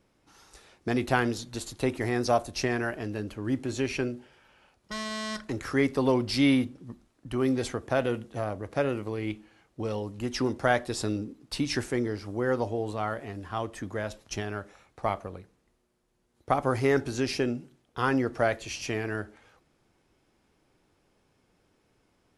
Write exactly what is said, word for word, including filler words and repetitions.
Many times just to take your hands off the chanter and then to reposition and create the low G, doing this repeti- uh, repetitively will get you in practice and teach your fingers where the holes are and how to grasp the chanter properly. Proper hand position on your practice chanter